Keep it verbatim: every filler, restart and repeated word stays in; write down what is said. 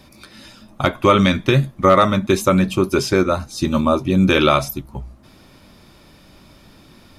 Actualmente, raramente están hechos de seda, sino más bien de elástico.